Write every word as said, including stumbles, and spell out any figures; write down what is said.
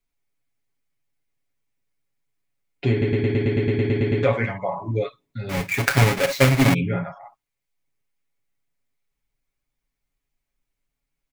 对对对对对对对对，非常棒。如果呃去看那个三 D 影院的话，